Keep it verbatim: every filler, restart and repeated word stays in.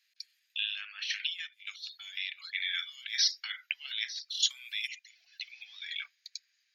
La mayoría de los aerogeneradores actuales son de este último modelo.